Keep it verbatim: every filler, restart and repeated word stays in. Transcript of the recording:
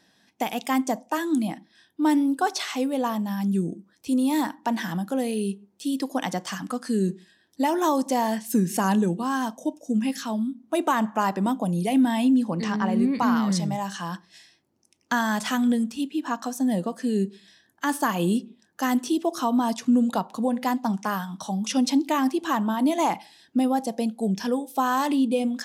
แต่ไอ้การจัดตั้งเนี่ยมันก็ใช้เวลานานอยู่ทีเนี้ยปัญหามันก็เลยที่ทุกคนอาจจะถามก็คือแล้วเราจะสื่อสารหรือว่าควบคุมให้เขาไม่บานปลายไปมากกว่านี้ได้ไหมมีหนทางอะไรหรือเปล่าใช่ไหมล่ะคะอ่าทางนึงที่พี่พักเขาเสนอก็คืออาศัยการที่พวกเขามาชุมนุมกับขบวนการต่างๆของชนชั้นกลางที่ผ่านมาเนี่ยแหละไม่ว่าจะเป็นกลุ่มทะลุฟ้ารีเดม